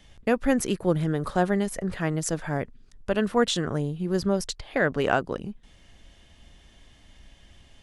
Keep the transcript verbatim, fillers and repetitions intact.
No prince equaled him in cleverness and kindness of heart, but unfortunately he was most terribly ugly.